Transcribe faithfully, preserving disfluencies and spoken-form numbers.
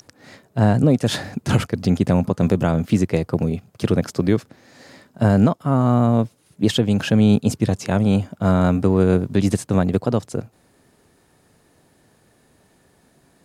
No i też troszkę dzięki temu potem wybrałem fizykę jako mój kierunek studiów. No a jeszcze większymi inspiracjami były, byli zdecydowanie wykładowcy.